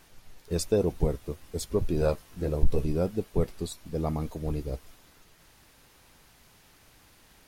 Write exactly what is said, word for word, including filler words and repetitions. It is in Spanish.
Este aeropuerto es propiedad de la Autoridad de Puertos de la Mancomunidad.